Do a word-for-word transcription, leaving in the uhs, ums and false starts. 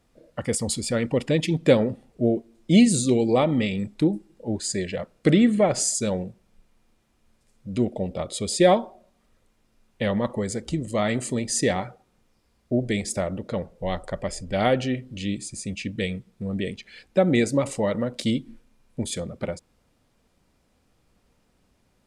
a questão social é importante, então o isolamento, ou seja, a privação do contato social, é uma coisa que vai influenciar o bem-estar do cão, ou a capacidade de se sentir bem no ambiente. Da mesma forma que funciona para